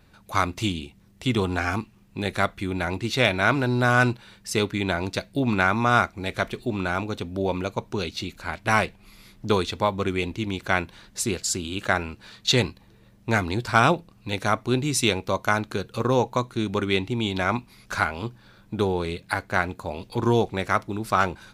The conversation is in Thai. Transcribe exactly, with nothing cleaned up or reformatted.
ความถี่ที่โดนน้ำนะครับผิวหนังที่แช่น้ำนานๆเซลล์ผิวหนังจะอุ้มน้ำมากนะครับจะอุ้มน้ำก็จะบวมแล้วก็เปื่อยฉีกขาดได้โดยเฉพาะบริเวณที่มีการเสียดสีกันเช่นง่ามนิ้วเท้านะครับพื้นที่เสี่ยงต่อการเกิดโรคก็คือบริเวณที่มีน้ำขังโดยอาการของโรคนะครับคุณผู้ฟัง